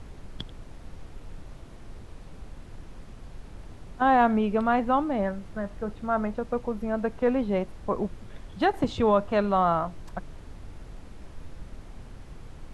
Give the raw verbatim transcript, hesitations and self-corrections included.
Ai, amiga, mais ou menos, né? Porque ultimamente eu tô cozinhando daquele jeito. Pô, o- Já assistiu aquela